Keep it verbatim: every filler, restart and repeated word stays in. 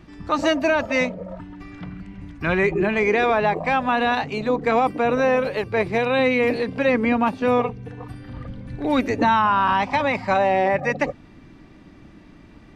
Concentrate. No le, no le graba la cámara y Lucas va a perder el pejerrey, el, el premio mayor. Uy, te, no, déjame joder. Te, te...